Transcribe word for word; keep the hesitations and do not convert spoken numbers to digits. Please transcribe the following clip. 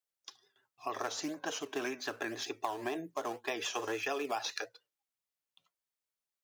El recinte s'utilitza principalment per a hoquei sobre gel i bàsquet.